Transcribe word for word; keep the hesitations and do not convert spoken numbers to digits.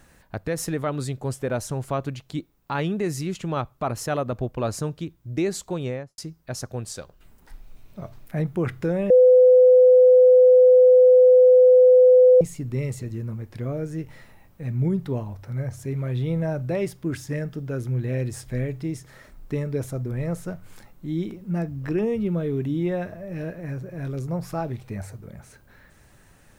Até se levarmos em consideração o fato de que ainda existe uma parcela da população que desconhece essa condição. É importante a incidência de endometriose é muito alta, né? Você imagina dez por cento das mulheres férteis tendo essa doença e na grande maioria é, é, elas não sabem que tem essa doença.